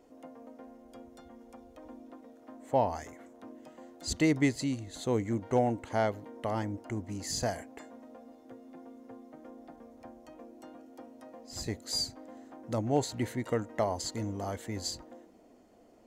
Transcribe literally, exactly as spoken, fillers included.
five. Stay busy so you don't have time to be sad. six. The most difficult task in life is